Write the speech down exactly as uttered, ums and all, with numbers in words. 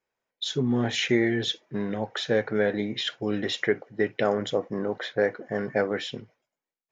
Summa shares Nooksack Valley School District with the towns of Nooksack and Everson.